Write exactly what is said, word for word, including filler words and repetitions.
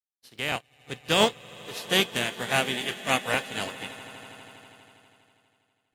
Segal. But don't mistake that for having an improper action allocation.